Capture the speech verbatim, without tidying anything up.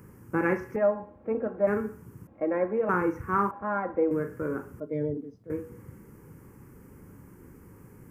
But I still think of them, and I realize how hard they work for, for their industry.